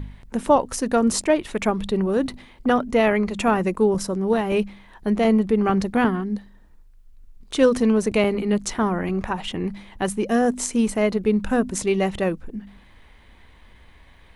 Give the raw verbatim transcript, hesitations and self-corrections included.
The fox had gone straight for Trumpeton Wood, not daring to try the gorse on the way, and then had been run to ground. Chiltern was again in a towering passion, as the earths, he said, had been purposely left open.